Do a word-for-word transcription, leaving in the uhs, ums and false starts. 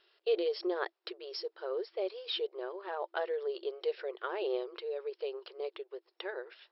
It is not to be supposed that he should know how utterly indifferent I am to everything connected with the turf.